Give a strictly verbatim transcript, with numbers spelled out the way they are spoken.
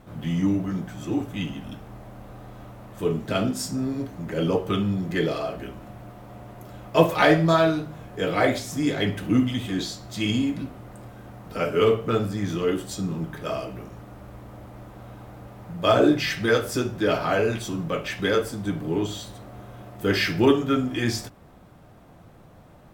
die Jugend so viel, von Tanzen, Galoppen gelagen. Auf einmal erreicht sie ein trügliches Ziel, da hört man sie seufzen und klagen. Bald schmerzet der Hals und bald schmerzet die Brust, verschwunden ist